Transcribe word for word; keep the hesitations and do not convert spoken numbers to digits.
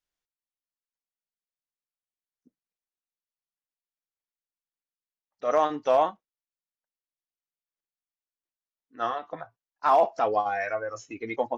Toronto? No? Come? Ah, Ottawa era, vero? Sì, che mi confondo